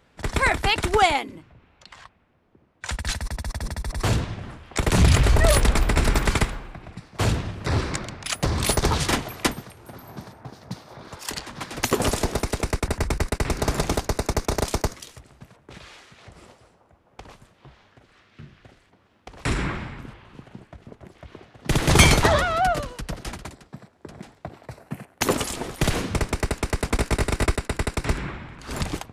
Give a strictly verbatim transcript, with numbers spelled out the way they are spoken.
Perfect win!